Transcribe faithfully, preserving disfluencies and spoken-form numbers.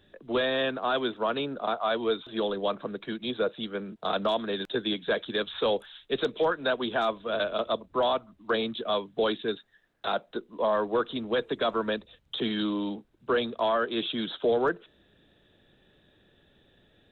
When I was running, I, I was the only one from the Kootenays that's even uh, nominated to the executive. So it's important that we have a, a broad range of voices that are working with the government to bring our issues forward.